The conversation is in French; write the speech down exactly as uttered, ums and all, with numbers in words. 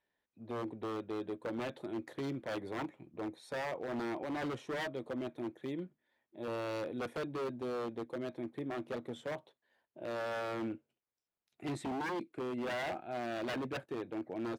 donc de, de, de commettre un crime par exemple. Donc ça, on a, on a le choix de commettre un crime. Euh, le fait de, de, de commettre un crime en quelque sorte euh, insinue qu'il y a euh, la liberté. Donc on a